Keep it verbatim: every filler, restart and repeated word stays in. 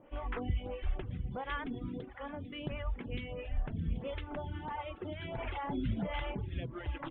away, but I know it's gonna be okay. It's like this, I say.